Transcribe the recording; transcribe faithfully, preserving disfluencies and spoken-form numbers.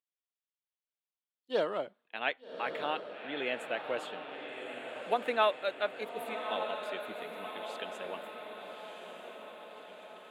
Yeah, right. And I, I can't really answer that question. One thing I'll, uh, if, if you, oh, obviously a few things, I'm not just going to say one thing.